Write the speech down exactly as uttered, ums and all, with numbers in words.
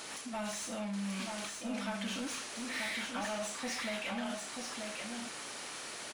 was, ähm, was unpraktisch ist. Unpraktisch ist. Aber das Cosplay ändert. Das Cosplay ändert.